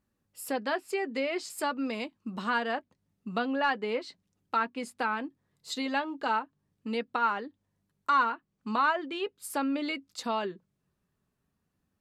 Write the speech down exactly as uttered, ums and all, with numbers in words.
सदस्य देश सबमे भारत, बांग्लादेश, पाकिस्तान, श्रीलंका, नेपाल आ मालदीव सम्मिलित छल।